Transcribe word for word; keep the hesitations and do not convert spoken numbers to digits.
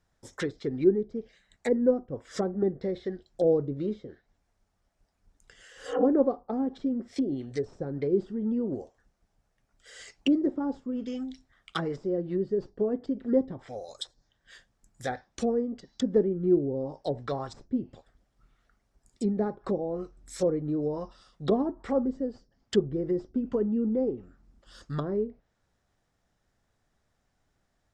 of Christian unity and not of fragmentation or division. One overarching theme this Sunday is renewal. In the first reading, Isaiah uses poetic metaphors that point to the renewal of God's people. In that call for renewal, God promises to give his people a new name. My